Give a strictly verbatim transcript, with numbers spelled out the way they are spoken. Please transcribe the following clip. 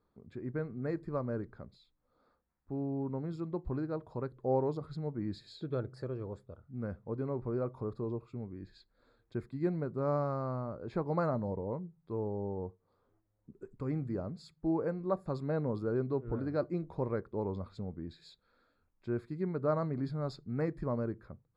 είπε Native Americans, που νομίζω είναι το political correct όρος να χρησιμοποιήσεις. Του το ξέρω και εγώ τώρα. Ναι, ότι είναι το political correct όρος να χρησιμοποιήσεις. Και ευκήγεν μετά, έχει ακόμα έναν όρο, το, το Indians, που είναι λαθασμένος, δηλαδή είναι το political incorrect όρος να χρησιμοποιήσεις. Και ευκήγεν μετά να μιλήσει ένας Native American.